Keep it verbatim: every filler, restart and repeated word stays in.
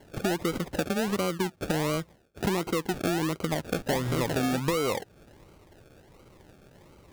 Jeśli jakoś chce to zrobić, to, to macie jakieś inne motywacje. Tak, żeby nie było.